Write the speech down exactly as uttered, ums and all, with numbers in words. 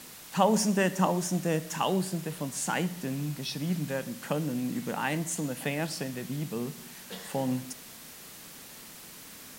Tausende, Tausende, Tausende von Seiten geschrieben werden können über einzelne Verse in der Bibel von